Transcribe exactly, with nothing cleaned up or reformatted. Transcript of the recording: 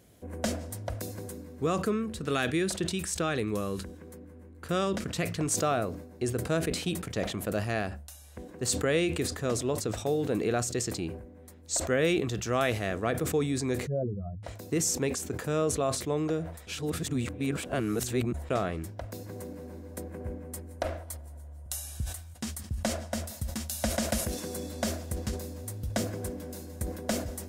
Welcome to the Libiostatique styling world. Curl, Protect and Style is the perfect heat protection for the hair. The spray gives curls lots of hold and elasticity. Spray into dry hair right before using a curling iron. This makes the curls last longer and must shine.